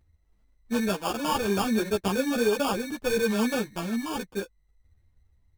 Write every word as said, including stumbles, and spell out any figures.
இந்த வரலாறு எல்லாம் எந்த தலைமுறையோட அழிந்து போயிருமோன்னு பயமா இருக்கு.